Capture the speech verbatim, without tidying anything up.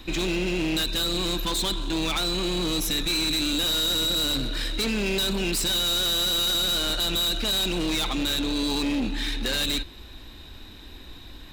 جنة فصدوا عن سبيل الله إنهم ساء ما كانوا يعملون ذلك